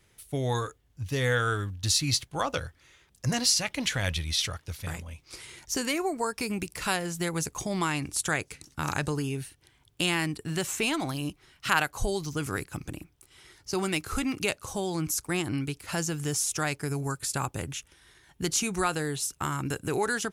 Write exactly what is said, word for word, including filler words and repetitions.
for their deceased brother. And then a second tragedy struck the family. Right. So they were working because there was a coal mine strike, uh, I believe, and the family had a coal delivery company. So when they couldn't get coal in Scranton because of this strike or the work stoppage, the two brothers, um, the, the orders are